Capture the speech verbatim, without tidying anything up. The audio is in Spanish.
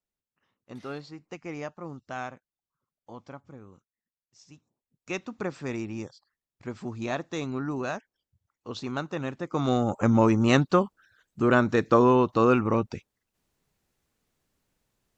Entonces sí te quería preguntar otra pregunta. Sí, ¿qué tú preferirías? ¿Refugiarte en un lugar o sí mantenerte como en movimiento durante todo, todo el brote?